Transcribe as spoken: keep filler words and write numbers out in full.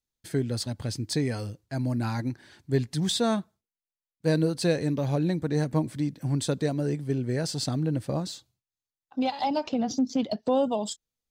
følte os repræsenteret af monarken. Vil du så være nødt til at ændre holdning på det her punkt, fordi hun så dermed ikke vil være så samlende for os? Jeg anerkender sådan set, at både vores